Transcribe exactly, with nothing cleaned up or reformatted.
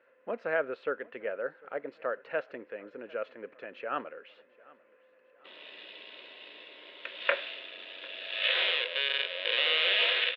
Once I have this circuit together, I can start testing things and adjusting the potentiometers.